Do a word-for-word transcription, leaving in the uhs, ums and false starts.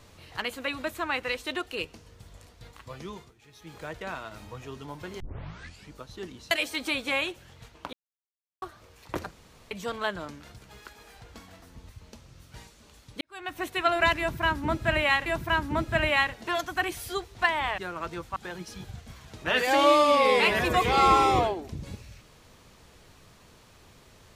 A nejsem tady vůbec sama, je tady ještě Doky. Bonjour, je suis Katia, bonjour de Montpellier. Je suis pas seul ici. Tady ještě J J. A John Lennon. Děkujeme festivalu Radio France Montpellier. Radio France Montpellier. Bylo to tady super. Radio France ici. Merci. Merci beaucoup.